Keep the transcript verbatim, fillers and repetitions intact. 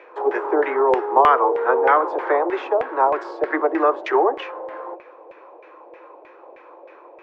with a thirty-year-old model. And now it's a family show? Now it's Everybody Loves George?